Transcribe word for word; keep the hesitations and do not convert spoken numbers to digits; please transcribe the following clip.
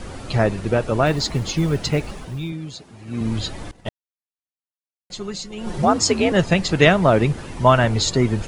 about the latest consumer tech news, views, and thanks for listening once again, and thanks for downloading. My name is Stephen